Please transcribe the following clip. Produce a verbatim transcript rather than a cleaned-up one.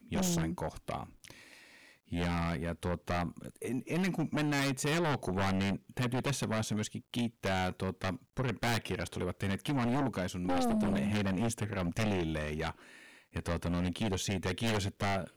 jossain mm. kohtaa. Ja, ja tuota, en, ennen kuin mennään itse elokuvaan, niin täytyy tässä vaiheessa myöskin kiittää, tuota, Porin pääkirjasto olivat tehneet kivan julkaisun mm. tuonne heidän Instagram-tililleen ja, ja tuota, no, niin kiitos siitä ja kiitos, että